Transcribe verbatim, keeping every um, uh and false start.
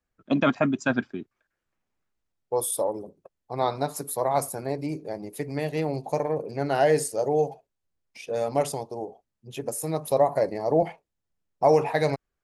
انت بتحب تسافر فين؟ بص اقول لك، انا عن نفسي بصراحه السنه دي يعني في دماغي ومقرر ان انا عايز اروح ش- مرسى مطروح. ماشي، بس انا بصراحه يعني هروح اول حاجه